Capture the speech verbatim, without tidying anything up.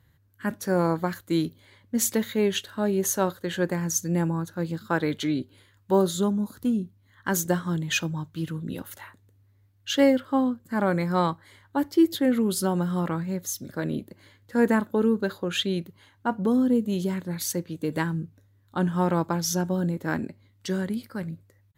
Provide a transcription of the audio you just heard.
حتی وقتی مثل خشت‌های ساخته شده از نمادهای خارجی با زمختی از دهان شما بیرون می‌افتند. شعرها، ترانه‌ها و تیتر روزنامه‌ها را حفظ می‌کنید تا در غروب خورشید و بار دیگر در سپید دم آنها را بر زبانتان جاری کنید.